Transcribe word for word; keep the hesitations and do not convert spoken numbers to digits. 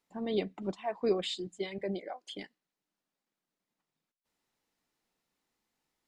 他们也不太会有时间跟你聊天。